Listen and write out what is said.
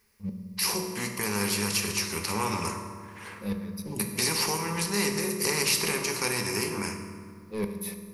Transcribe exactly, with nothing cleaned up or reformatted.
çok büyük bir enerji açığa çıkıyor, tamam mı? Evet. Şimdi bizim formülümüz neydi? E eşittir mc kareydi değil mi? Evet.